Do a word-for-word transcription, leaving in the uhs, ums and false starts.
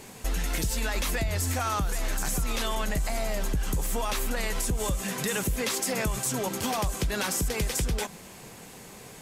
Cause she like fast cars. I seen her on the Ave before I fled to her. Did a fishtail to a park, then I said to her.